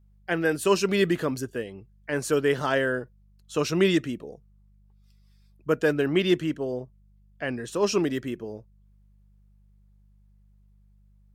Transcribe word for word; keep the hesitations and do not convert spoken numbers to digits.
And then social media becomes a thing. And so they hire social media people. But then their media people and their social media people